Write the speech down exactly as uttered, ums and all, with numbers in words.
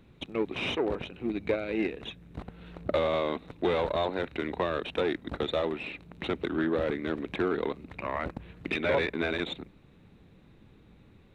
to know the source and who the guy is? Uh, well, I'll have to inquire of State because I was simply rewriting their material. And, all right. In that, in that instant.